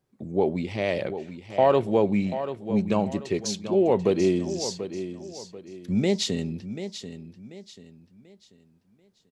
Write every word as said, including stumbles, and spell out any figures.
what we have. What we have. Part of what we part of what we don't get to explore, but is but is mentioned mentioned mentioned mentioned mentioned.